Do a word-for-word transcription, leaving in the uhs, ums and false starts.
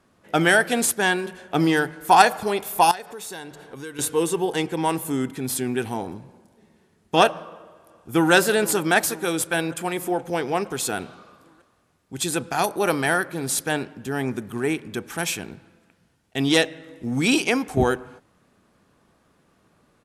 Americans spend a mere five point five percent of their disposable income on food consumed at home. But the residents of Mexico spend twenty-four point one percent, which is about what Americans spent during the Great Depression. And yet we import